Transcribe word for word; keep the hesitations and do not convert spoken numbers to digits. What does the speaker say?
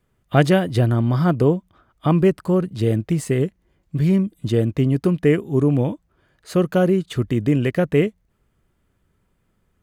ᱟᱡᱟᱜ ᱡᱟᱱᱟᱢ ᱢᱟᱦᱟ ᱫᱚ ᱟᱢᱵᱮᱫᱽᱠᱚᱨ ᱡᱚᱭᱚᱱᱛᱤ ᱥᱮ ᱵᱷᱤᱢ ᱡᱚᱭᱚᱱᱛᱤ ᱧᱩᱛᱩᱢ ᱛᱮ ᱩᱨᱩᱢᱚᱜ ᱥᱚᱨᱠᱟᱨᱤ ᱪᱷᱩᱴᱤ ᱫᱤᱱ ᱞᱮᱠᱟᱛᱮ